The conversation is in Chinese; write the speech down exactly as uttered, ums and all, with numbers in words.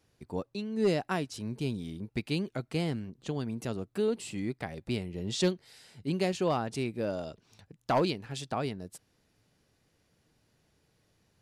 美国音乐爱情电影 Begin Again 中文名叫做歌曲改变人生。应该说啊，这个导演他是导演了